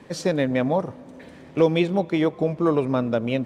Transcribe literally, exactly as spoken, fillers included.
en mi amor. Lo mismo que yo cumplo los mandamientos